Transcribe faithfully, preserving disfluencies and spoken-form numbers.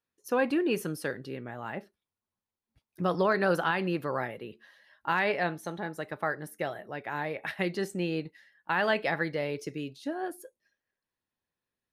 So I do need some certainty in my life. But Lord knows I need variety. I am sometimes like a fart in a skillet. Like I, I just need, I like every day to be just